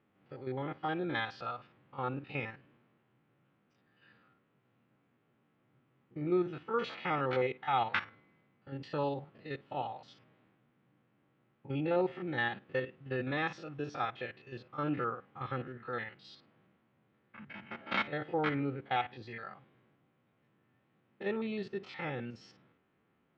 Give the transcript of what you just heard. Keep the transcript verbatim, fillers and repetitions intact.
that we want to find the mass of on the pan. Move the first counterweight out until it falls. We know from that that the mass of this object is under one hundred grams. Therefore, we move it back to zero. Then we use the tens